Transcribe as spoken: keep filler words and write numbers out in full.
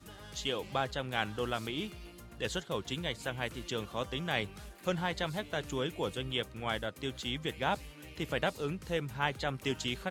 triệu ba trăm ngàn đô la Mỹ. Để xuất khẩu chính ngạch sang hai thị trường khó tính này, hơn hai trăm héc ta chuối của doanh nghiệp ngoài đạt tiêu chí Việt Gáp thì phải đáp ứng thêm hai trăm tiêu chí khác